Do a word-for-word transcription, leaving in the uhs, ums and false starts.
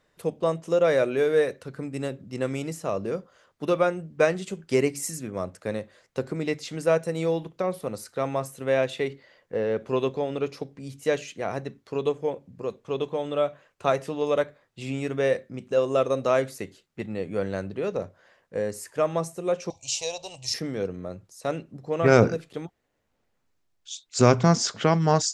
toplantıları ayarlıyor ve takım dina- dinamiğini sağlıyor. Bu da ben bence çok gereksiz bir mantık. Hani takım iletişimi zaten iyi olduktan sonra Scrum Master veya şey e, Product Owner'a çok bir ihtiyaç, ya hadi Product, O- Pro- Product Owner'a title olarak Junior ve mid level'lardan daha yüksek birini yönlendiriyor da e, Scrum Master'lar çok işe yaradığını düşünmüyorum ben. Sen bu konu Ya hakkında fikrin var zaten Scrum Master